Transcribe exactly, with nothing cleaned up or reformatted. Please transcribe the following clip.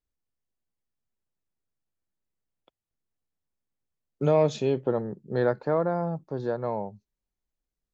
No, sí, pero mira que ahora pues ya no.